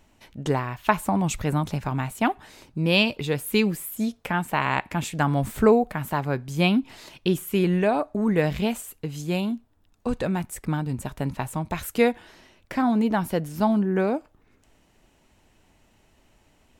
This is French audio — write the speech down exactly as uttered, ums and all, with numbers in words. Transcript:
de la façon dont je présente l'information, mais je sais aussi quand ça, quand je suis dans mon flow, quand ça va bien, et c'est là où le reste vient automatiquement d'une certaine façon, parce que quand on est dans cette zone-là,